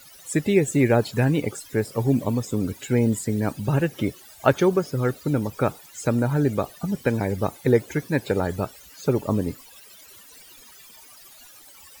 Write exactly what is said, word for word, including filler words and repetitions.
City ꯑꯁꯤ Rajdhani express ꯑꯍꯨꯝ ꯑꯃꯁꯨꯡ ꯇ꯭ꯔꯦꯟꯁꯤꯡꯅ ꯚꯥꯔꯠꯀꯤ ꯑꯆꯧꯕ ꯁꯍꯔ ꯄꯨꯝꯅꯃꯛꯀ ꯁꯝꯅꯍꯜꯂꯤꯕ ꯑꯃꯠꯇ ꯉꯥꯏꯔꯕ ꯏꯂꯦꯛꯇ꯭ꯔꯤꯛꯅ ꯆꯂꯥꯏꯕ ꯁꯔꯨꯛ ꯑꯃꯅꯤ꯫